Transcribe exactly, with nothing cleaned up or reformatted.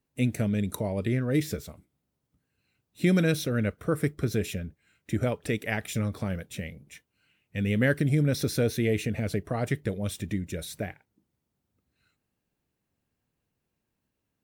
income inequality, and racism. Humanists are in a perfect position to help take action on climate change, and the American Humanist Association has a project that wants to do just that.